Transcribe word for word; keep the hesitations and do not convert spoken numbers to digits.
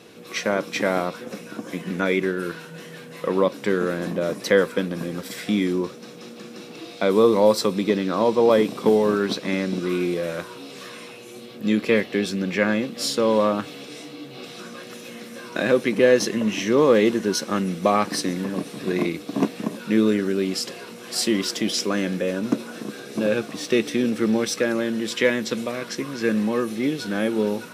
Chop Chop, Igniter, Eruptor, and uh, Terrapin, to name a few. I will also be getting all the light cores and the uh, new characters in the Giants, so uh, I hope you guys enjoyed this unboxing of the newly released Series two Slam Band. And I hope you stay tuned for more Skylanders Giants unboxings and more reviews, and I will